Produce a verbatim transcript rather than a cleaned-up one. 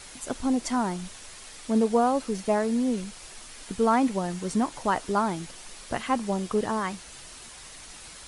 Once upon a time, when the world was very new, the Blindworm was not quite blind, but had one good eye.